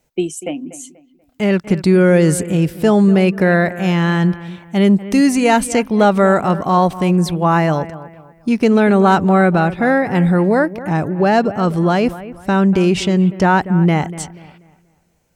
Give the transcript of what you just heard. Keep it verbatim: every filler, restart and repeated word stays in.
these things. El Kaddour is a filmmaker and an enthusiastic lover of all things wild. You can learn a lot more about her and her work at web of life foundation dot net.